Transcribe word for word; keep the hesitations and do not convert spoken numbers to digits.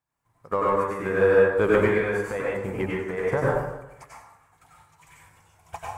But obviously the, the bigger the space can give you better.